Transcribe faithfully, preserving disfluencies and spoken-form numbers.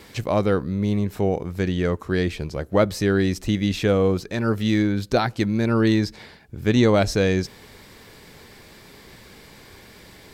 of other meaningful video creations like web series, T V shows, interviews, documentaries, video essays.